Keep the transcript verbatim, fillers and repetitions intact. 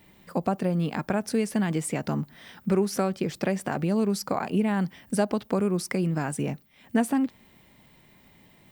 opatrení a pracuje sa na desiatom. Brusel tiež trestá Bielorusko a Irán za podporu ruskej invázie. Na sank-